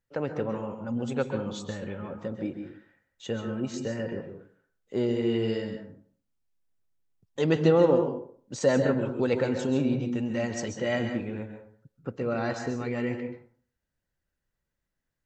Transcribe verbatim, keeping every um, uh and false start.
mettevano la musica con lo stereo, no? Ai tempi c'erano gli stereo e, e mettevano sempre quelle canzoni di, di tendenza ai tempi, che poteva essere magari